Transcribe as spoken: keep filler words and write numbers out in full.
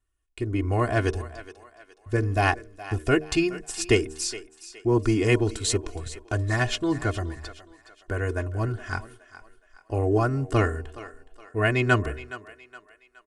can be more evident than that the thirteen states will be able to support a national government better than one half, or one third, or any number